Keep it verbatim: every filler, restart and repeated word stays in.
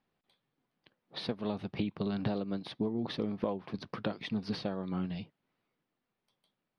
Several other people and elements were also involved with the production of the ceremony.